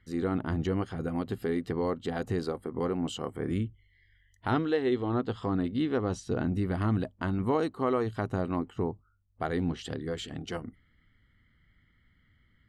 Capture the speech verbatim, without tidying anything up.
از ایران انجام خدمات فریت بار جهت اضافه بار مسافری، حمل حیوانات خانگی و بسته‌بندی و حمل انواع کالای خطرناک رو برای مشتریاش انجام میده.